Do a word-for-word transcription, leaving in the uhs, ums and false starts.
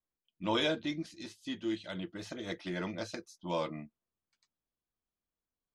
Neuerdings ist sie durch eine bessere Erklärung ersetzt worden.